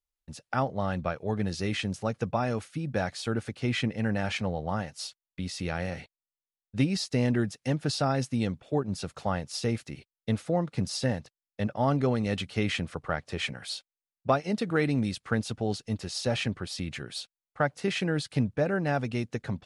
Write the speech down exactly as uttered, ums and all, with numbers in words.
outlined by organizations like the Biofeedback Certification International Alliance, B C I A. These standards emphasize the importance of client safety, informed consent, and ongoing education for practitioners. By integrating these principles into session procedures, practitioners can better navigate the complex